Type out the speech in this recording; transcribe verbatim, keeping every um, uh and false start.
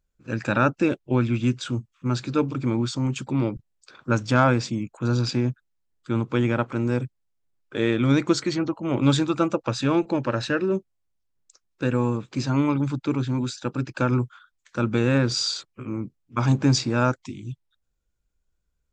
el karate o el jiu-jitsu, más que todo porque me gusta mucho como las llaves y cosas así que uno puede llegar a aprender. Eh, lo único es que siento como, no siento tanta pasión como para hacerlo, pero quizá en algún futuro sí me gustaría practicarlo, tal vez mm, baja intensidad y